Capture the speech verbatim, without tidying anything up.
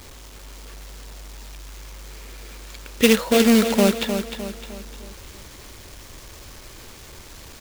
переходный код